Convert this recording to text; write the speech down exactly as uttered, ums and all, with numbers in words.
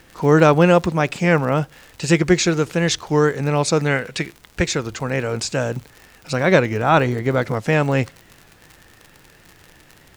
court. I went up with my camera to take a picture of the finished court, and then all of a sudden there, I took a picture of the tornado instead. I was like, I got to get out of here, get back to my family.